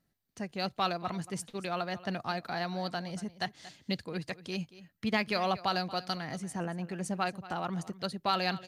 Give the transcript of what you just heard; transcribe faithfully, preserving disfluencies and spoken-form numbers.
säkin oot paljon varmasti studiolla viettänyt aikaa ja muuta, niin sitten nyt kun yhtäkkiä pitääkin olla paljon kotona ja sisällä, niin kyllä se vaikuttaa varmasti tosi paljon.